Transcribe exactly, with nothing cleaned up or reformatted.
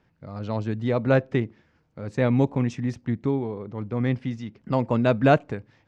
un genre je dis ablaté. Euh, c'est un mot qu'on utilise plutôt euh, dans le domaine physique. Donc on ablate